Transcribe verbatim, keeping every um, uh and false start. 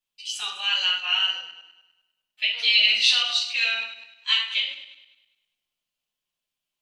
puis il s'en va à Laval. Fait que, genre, je suis comme, à quel